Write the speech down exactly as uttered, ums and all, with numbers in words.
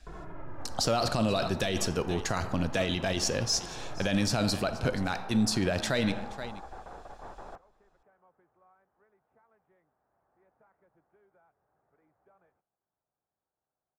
So that's kind of like the data that we'll track on a daily basis. And then in terms of like putting that into their training, training.